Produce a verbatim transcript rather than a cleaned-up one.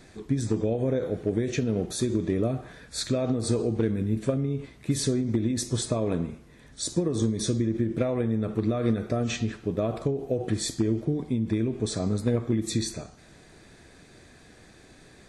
podpis dogovore o povečanem obsegu dela skladno z obremenitvami, ki so jim bili izpostavljeni. Sporazumi so bili pripravljeni na podlagi natančnih podatkov o prispevku in delu posameznega policista.